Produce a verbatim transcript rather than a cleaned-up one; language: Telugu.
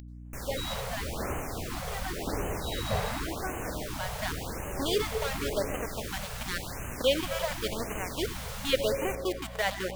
నీరజ్ పాండే దర్శకత్వం వహించిన రెండు వేల ఎనిమిది నాటి ఈ బెగ్రస్టీ చిత్రాల్లో